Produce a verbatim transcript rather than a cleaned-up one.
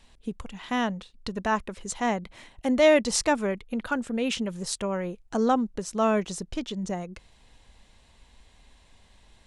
He put a hand to the back of his head, and there discovered, in confirmation of the story, a lump as large as a pigeon's egg.